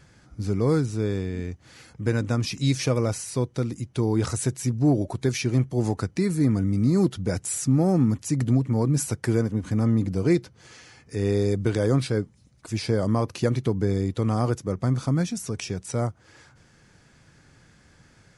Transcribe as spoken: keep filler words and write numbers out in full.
זה לא איזה בן אדם שאי אפשר לעשות על איתו יחסי ציבור, הוא כותב שירים פרובוקטיביים על מיניות, בעצמו מציג דמות מאוד מסקרנת מבחינה מגדרית, אה, בריאיון שכפי שאמרת, קיימתי איתו בעיתון הארץ ב-אלפיים וחמש עשרה, כשיצא